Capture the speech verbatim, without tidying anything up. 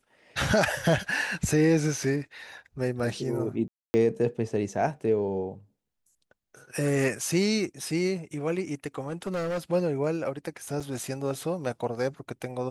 Sí, sí, sí, me ¿Y tú, imagino. y qué te especializaste o...? Eh, sí, sí, igual y, y te comento nada más, bueno, igual ahorita que estabas diciendo eso, me acordé porque tengo